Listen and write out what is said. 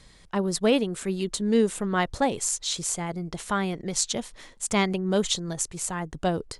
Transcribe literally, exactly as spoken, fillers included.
"I was waiting for you to move from my place," she said in defiant mischief, standing motionless beside the boat.